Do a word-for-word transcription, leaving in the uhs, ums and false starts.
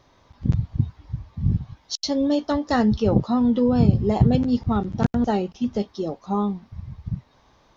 ฉันไม่ต้องการเกี่ยวข้องด้วยและไม่มีความตั้งใจที่จะเกี่ยวข้อง